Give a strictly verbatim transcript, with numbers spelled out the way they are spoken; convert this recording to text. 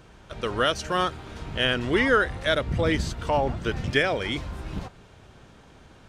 At the restaurant, and we are at a place called The Deli.